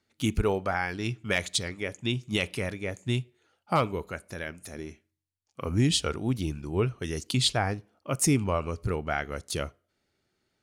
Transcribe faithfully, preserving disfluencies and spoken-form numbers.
kipróbálni, megcsengetni, nyekergetni, hangokat teremteni. A műsor úgy indul, hogy egy kislány a cimbalmot próbálgatja.